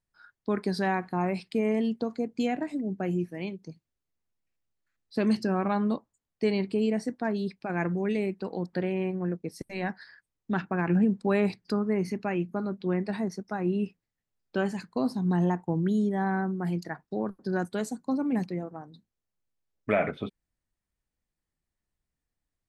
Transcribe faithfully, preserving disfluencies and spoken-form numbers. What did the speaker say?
porque, o sea, cada vez que él toque tierra es en un país diferente. O sea, me estoy ahorrando tener que ir a ese país, pagar boleto o tren o lo que sea, más pagar los impuestos de ese país cuando tú entras a ese país, todas esas cosas, más la comida, más el transporte, o sea, todas esas cosas me las estoy ahorrando. Claro, eso